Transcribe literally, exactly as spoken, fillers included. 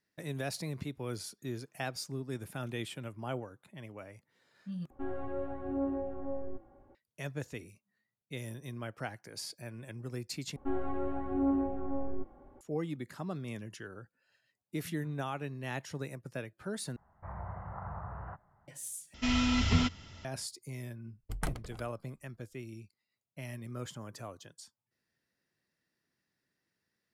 Investing in people is is absolutely the foundation of my work anyway. Mm-hmm. Empathy in, in my practice and, and really teaching. Before you become a manager, if you're not a naturally empathetic person, yes, invest in, in developing empathy and emotional intelligence.